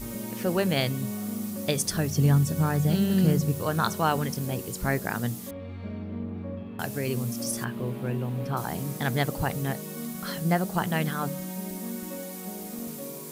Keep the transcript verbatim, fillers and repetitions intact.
for women, it's totally unsurprising mm. because we've got, and that's why I wanted to make this programme, and I've really wanted to tackle for a long time, and I've never quite know, I've never quite known how